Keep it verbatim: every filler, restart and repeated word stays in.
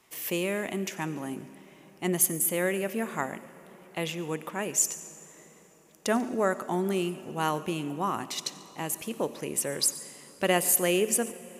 fear and trembling, and the sincerity of your heart, as you would Christ. Don't work only while being watched, as people pleasers, but as slaves of